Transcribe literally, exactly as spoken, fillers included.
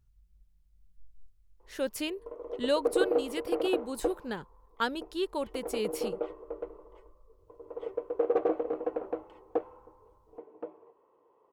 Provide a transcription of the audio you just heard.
সচিন, লোকজন নিজে থেকেই বুঝুক না আমি কী করতে চেয়েছি।